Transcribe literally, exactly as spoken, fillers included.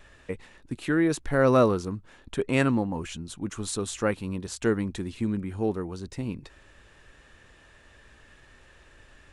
The curious parallelism to animal motions, which was so striking and disturbing to the human beholder, was attained.